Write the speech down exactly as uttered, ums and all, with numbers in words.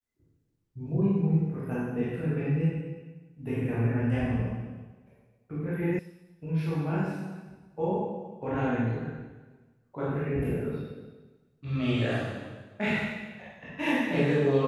Muy, muy importante. Esto depende de que te vaya engañando. ¿Tú prefieres un show más o Hora de Aventura? ¿Cuál prefieres de las dos?